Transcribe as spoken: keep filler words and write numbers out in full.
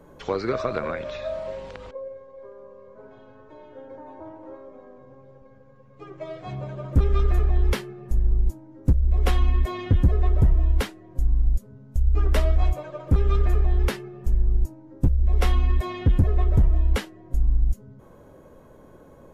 خوازگە خەدەمایت